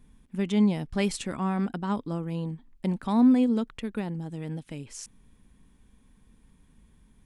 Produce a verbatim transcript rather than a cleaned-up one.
Virginia placed her arm about Lorraine and calmly looked her grandmother in the face.